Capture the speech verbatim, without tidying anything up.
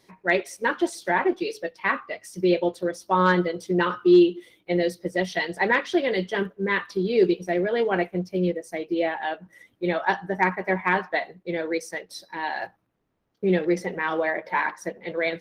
right? Not just strategies, but tactics to be able to respond and to not be in those positions. I'm actually going to jump, Matt, to you, because I really want to continue this idea of, you know, uh, the fact that there has been, you know, recent, uh, you know, recent malware attacks and, and ransomware